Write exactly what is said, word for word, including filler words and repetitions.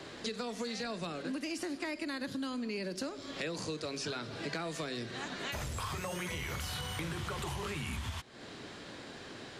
Moet je het wel voor jezelf houden? We moeten eerst even kijken naar de genomineerden, toch? Heel goed, Angela. Ik hou van je. Genomineerd in de categorie